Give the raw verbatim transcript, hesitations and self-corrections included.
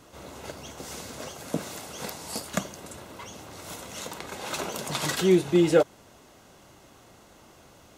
Confuse bees up.